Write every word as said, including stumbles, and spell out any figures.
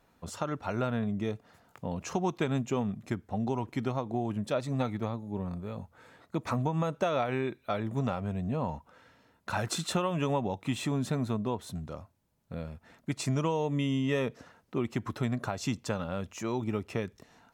살을 발라내는 게 어, 초보 때는 좀 이렇게 번거롭기도 하고 좀 짜증나기도 하고 그러는데요. 그 방법만 딱 알, 알고 나면은요, 갈치처럼 정말 먹기 쉬운 생선도 없습니다. 예. 그 지느러미에 또 이렇게 붙어 있는 가시 있잖아요. 쭉 이렇게